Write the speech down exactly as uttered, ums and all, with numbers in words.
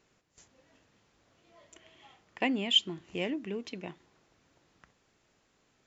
конечно я люблю тебя